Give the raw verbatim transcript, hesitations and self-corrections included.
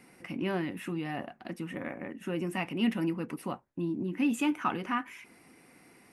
肯定数学呃就是数学竞赛肯定成绩会不错。你你可以先考虑他